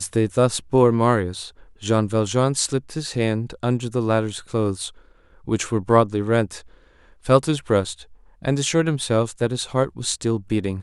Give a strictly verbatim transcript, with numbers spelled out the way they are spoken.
As they thus bore Marius, Jean Valjean slipped his hand under the latter's clothes, which were broadly rent, felt his breast, and assured himself that his heart was still beating.